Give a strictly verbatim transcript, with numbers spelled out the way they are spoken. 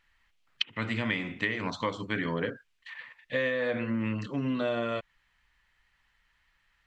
praticamente, in una scuola superiore, ehm, un,